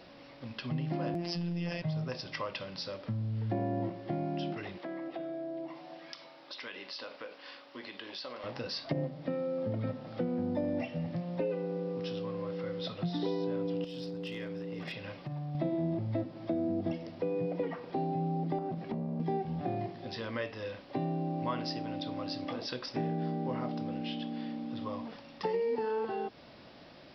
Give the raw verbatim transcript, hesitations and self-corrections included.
onto an E flat instead of the A. So that's a tritone sub, which is pretty straight edge stuff, but we could do something like this, which is one of my favourite sort of sounds, which is the G over the F, you know. And see, I made the minor seven into a minor seven point six there, or half diminished as well.